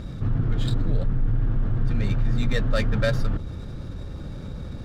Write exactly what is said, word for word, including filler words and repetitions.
which is cool to me because you get like the best of